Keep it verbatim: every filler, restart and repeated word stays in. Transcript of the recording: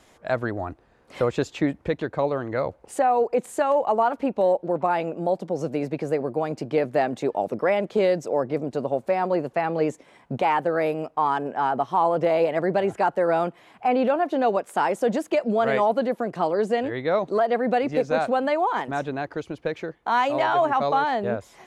everyone. So it's just choose, pick your color and go. So it's so, a lot of people were buying multiples of these because they were going to give them to all the grandkids or give them to the whole family. The family's gathering on uh, the holiday and everybody's got their own. And you don't have to know what size, so just get one right. in all the different colors and there you go. Let everybody Easy pick which one they want. Imagine that Christmas picture. I all know, how colors. Fun. Yes.